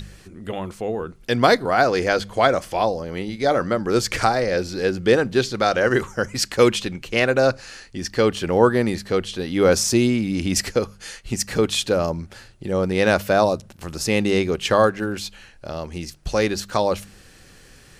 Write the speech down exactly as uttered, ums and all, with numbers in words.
going forward. And Mike Riley has quite a following. I mean, you got to remember, this guy has, has been just about everywhere. He's coached in Canada. He's coached in Oregon. He's coached at U S C. He's co- he's coached, um, you know, in the N F L for the San Diego Chargers. Um, he's played his college